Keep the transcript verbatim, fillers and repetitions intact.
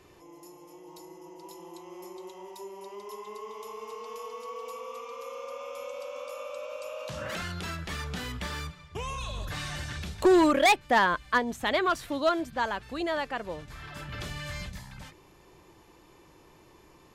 Correcte! Encenem els fogons de la cuina de carbó.